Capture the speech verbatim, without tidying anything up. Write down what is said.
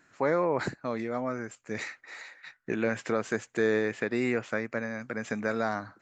¿Fue o, o llevamos este nuestros este cerillos ahí para, para encender la,